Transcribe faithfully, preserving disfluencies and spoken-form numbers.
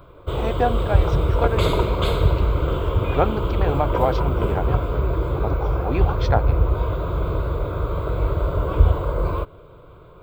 해변가에서 휴가를 즐기는 그런 느낌의 음악 좋아하시는 분이라면 아마도 거의 확실하게